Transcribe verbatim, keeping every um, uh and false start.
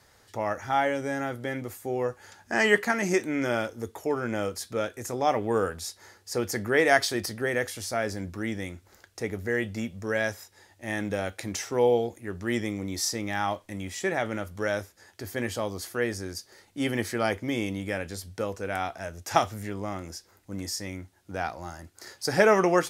part higher than I've been before. Eh, you're kind of hitting the, the quarter notes, but it's a lot of words. So it's a great, actually, it's a great exercise in breathing. Take a very deep breath and uh, control your breathing when you sing out, and you should have enough breath to finish all those phrases, even if you're like me and you got to just belt it out at the top of your lungs when you sing that line. So head over to worship